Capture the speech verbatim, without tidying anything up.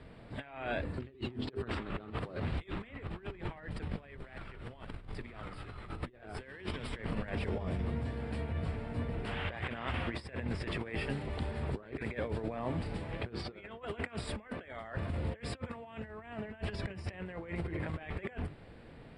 Uh, it made a huge difference in the gunplay. It made it really hard to play Ratchet one, to be honest with you. Yeah. There is no straight from Ratchet one. Backing off, resetting the situation. Right. Gonna get overwhelmed. Because uh, you know what? Look how smart they are. They're still gonna wander around. They're not just gonna stand there waiting for you to come back. They got